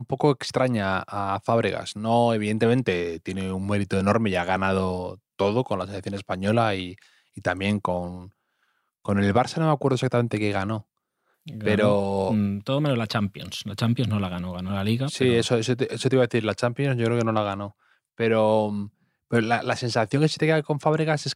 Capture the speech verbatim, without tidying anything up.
un poco extraña a Fábregas. No, evidentemente tiene un mérito enorme y ha ganado todo con la selección española y, y también con, con el Barça. No me acuerdo exactamente qué ganó. Ganó, pero mm, todo menos la Champions. La Champions no la ganó, ganó la Liga. Sí, pero... eso, eso, te, eso te iba a decir. La Champions yo creo que no la ganó. Pero, pero la, la sensación que se te queda con Fábregas es